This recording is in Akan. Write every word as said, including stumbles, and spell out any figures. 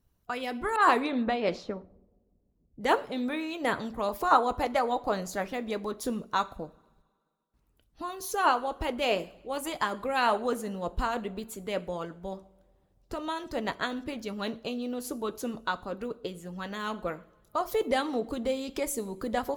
Oye bra rim be ye hyew. Dam mmiri na nkrofo a wopede wo konsrahwebie botum akọ. Honso a wopede woze agro a wozin wo paado bi ti de bolbo. Tomanto na ampeje hwan enyi no so botum akodo ezi hwan agor. Ofi dam mukude yi kesi wukuda